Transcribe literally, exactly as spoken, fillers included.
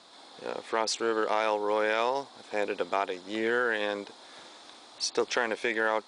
Uh, Frost River Isle Royale. I've had it about a year and still trying to figure out